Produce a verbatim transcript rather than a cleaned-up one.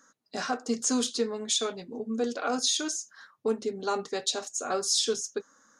Er hat die Zustimmung schon im Umweltausschuss und im Landwirtschaftsausschuss bekommen.